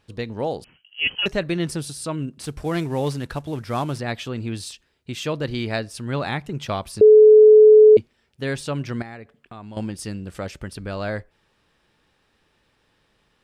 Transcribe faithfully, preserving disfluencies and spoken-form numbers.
big roles. Smith had been in some some supporting roles in a couple of dramas actually, and he was he showed that he had some real acting chops. And there are some dramatic uh, moments in The Fresh Prince of Bel-Air.